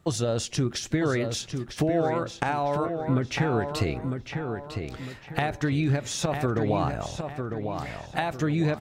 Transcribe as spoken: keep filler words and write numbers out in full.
us to experience for our maturity. After you have suffered a while, after you have